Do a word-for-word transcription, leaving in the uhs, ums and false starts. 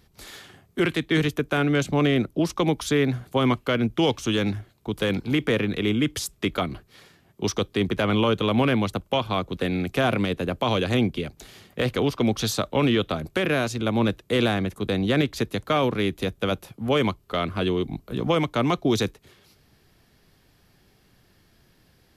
Yrtit yhdistetään myös moniin uskomuksiin voimakkaiden tuoksujen, kuten liperin eli lipstikan. Uskottiin pitävän loitolla monenmoista pahaa, kuten käärmeitä ja pahoja henkiä. Ehkä uskomuksessa on jotain perää, sillä monet eläimet, kuten jänikset ja kauriit, jättävät voimakkaan, haju, voimakkaan makuiset